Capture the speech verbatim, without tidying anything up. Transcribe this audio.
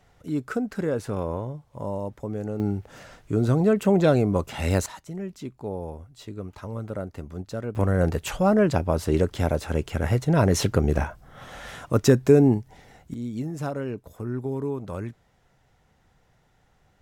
이 큰 틀에서 어, 보면은 윤석열 총장이 뭐 개의 사진을 찍고 지금 당원들한테 문자를 보내는데 초안을 잡아서 이렇게 하라 저렇게 하라 하지는 않았을 겁니다. 어쨌든 이 인사를 골고루 넓